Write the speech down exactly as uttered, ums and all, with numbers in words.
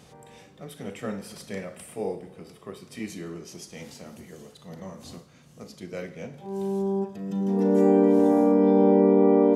I'm just going to turn the sustain up full because, of course, it's easier with a sustained sound to hear what's going on. So let's do that again.